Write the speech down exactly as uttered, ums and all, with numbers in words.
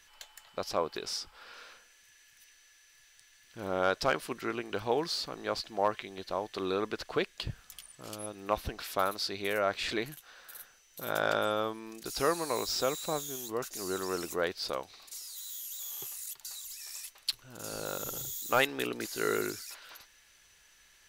That's how it is. Uh, time for drilling the holes. I'm just marking it out a little bit quick. Uh, nothing fancy here actually. Um, the terminal itself has been working really really great. So uh, nine millimeter